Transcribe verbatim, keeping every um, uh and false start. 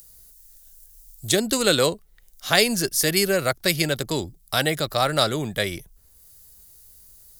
జంతువులలో హైన్జ్ శరీర రక్తహీనతకు అనేక కారణాలు ఉంటాయి.